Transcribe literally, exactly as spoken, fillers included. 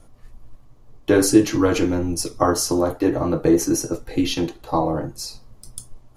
Dosage regimens are selected on the basis of patient tolerance.